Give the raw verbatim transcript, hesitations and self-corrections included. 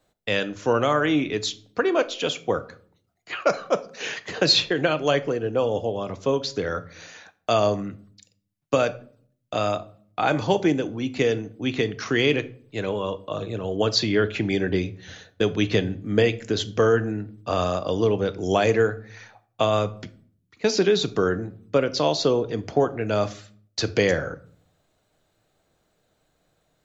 And for an R E, it's pretty much just work because you're not likely to know a whole lot of folks there. Um, but uh, I'm hoping that we can we can create a you know a, a you know once a year community that we can make this burden uh, a little bit lighter uh, because it is a burden, but it's also important enough to bear.